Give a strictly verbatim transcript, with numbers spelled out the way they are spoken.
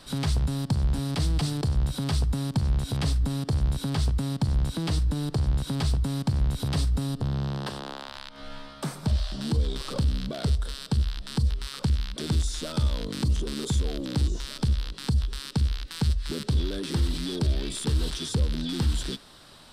Welcome back to the sounds of the soul. The pleasure is yours, so let yourself loose.